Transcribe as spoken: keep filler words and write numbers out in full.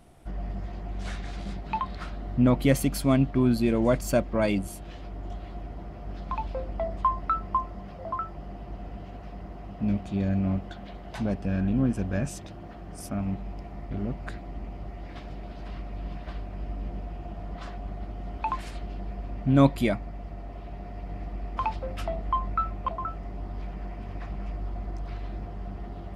Nokia six one two zero. What's the price? Nokia not, but uh, Lenovo is the best. Some look. Nokia.